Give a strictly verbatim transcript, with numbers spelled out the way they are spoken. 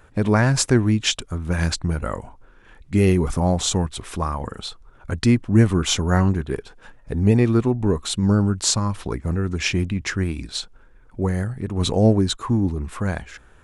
At last they reached a vast meadow, gay with all sorts of flowers. A deep river surrounded it, and many little brooks murmured softly under the shady trees, where it was always cool and fresh.